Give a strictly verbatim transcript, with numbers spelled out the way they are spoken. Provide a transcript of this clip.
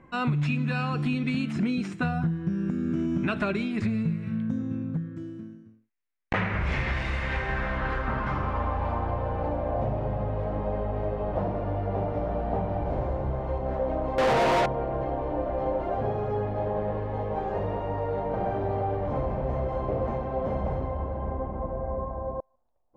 Mám čím dál tím víc místa na talíři.